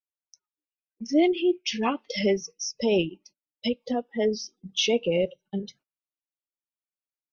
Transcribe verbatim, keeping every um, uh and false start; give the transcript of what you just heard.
Then he dropped his spade, picked up his jacket and